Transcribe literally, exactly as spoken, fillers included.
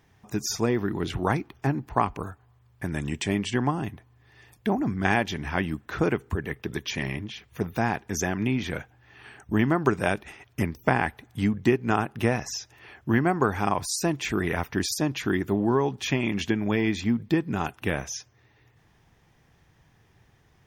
that slavery was right and proper, and then you changed your mind. Don't imagine how you could have predicted the change, for that is amnesia. Remember that, in fact, you did not guess. Remember how century after century the world changed in ways you did not guess.